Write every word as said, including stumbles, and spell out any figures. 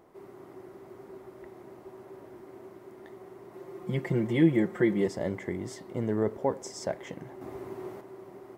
You can view your previous entries in the Reports section.